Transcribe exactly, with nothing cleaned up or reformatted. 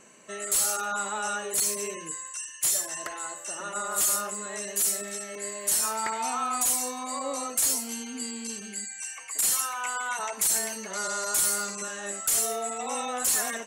वाले जरा सामने आओ तुम, राम नाम को